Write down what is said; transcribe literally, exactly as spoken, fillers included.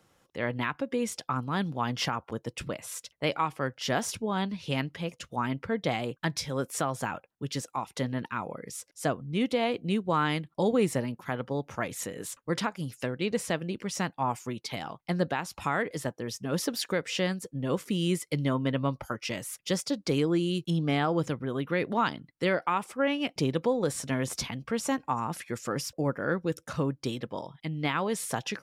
They're a Napa-based online wine shop with a twist. They offer just one hand-picked wine per day until it sells out, which is often in hours. So new day, new wine, always at incredible prices. We're talking thirty to seventy percent off retail. And the best part is that there's no subscriptions, no fees, and no minimum purchase. Just a daily email with a really great wine. They're offering Dateable listeners ten percent off your first order with code Dateable. And now is such a